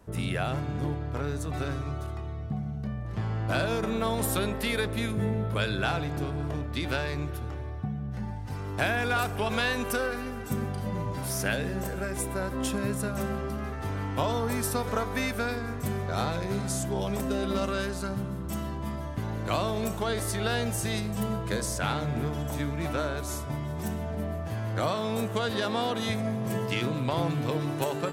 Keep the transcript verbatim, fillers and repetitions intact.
Ti hanno preso dentro per non sentire più quell'alito di vento, e la tua mente, se resta accesa, poi sopravvive ai suoni della resa, con quei silenzi che sanno di universo, con quegli amori di un mondo un po' perso.